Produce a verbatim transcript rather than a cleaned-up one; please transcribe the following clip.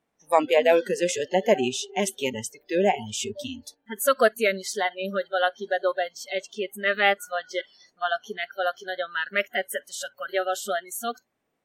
Van például közös ötleted is? Ezt kérdeztük tőle elsőként. Hát szokott ilyen is lenni, hogy valaki bedob egy, egy-két nevet, vagy valakinek valaki nagyon már megtetszett, és akkor javasolni szokt.